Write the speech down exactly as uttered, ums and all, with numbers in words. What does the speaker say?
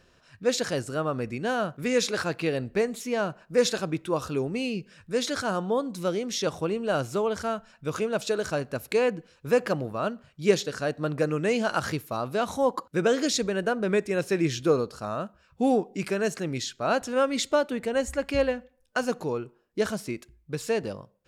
ויש לך עזרה מהמדינה, ויש לך קרן פנסיה, ויש לך ביטוח לאומי, ויש לך המון דברים שיכולים לעזור לך, ויכולים לאפשר לך לתפקד, וכמובן, יש לך את מנגנוני האכיפה והחוק. וברגע שבן אדם באמת ינסה לשדוד אותך, הוא ייכנס למשפט, ובמשפט הוא ייכנס לכלא. אז הכל יחסית בסדר.